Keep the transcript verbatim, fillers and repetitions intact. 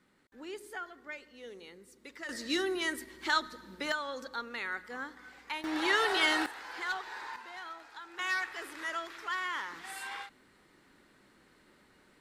We celebrate unions because unions helped build America, and unions helped build America's middle class.